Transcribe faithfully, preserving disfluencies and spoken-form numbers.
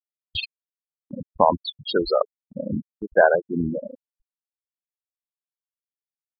prompt shows up, and with that I can uh,